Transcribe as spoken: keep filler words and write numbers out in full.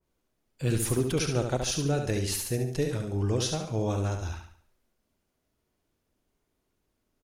El fruto es una cápsula dehiscente angulosa o alada.